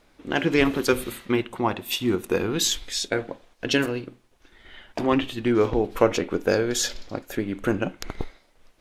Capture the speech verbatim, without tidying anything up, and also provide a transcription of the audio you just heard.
Now to the endplates, I've made quite a few of those, because I, I generally I wanted to do a whole project with those, like three D printer.